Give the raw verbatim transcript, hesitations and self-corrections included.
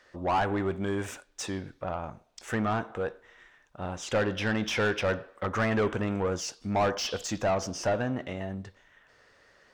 why we would move to uh, Fremont, but uh, started Journey Church. Our, our grand opening was March of two thousand seven, and